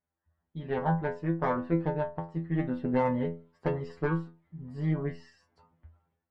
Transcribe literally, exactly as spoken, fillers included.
Il est remplacé par le secrétaire particulier de ce dernier, Stanisław Dziwisz.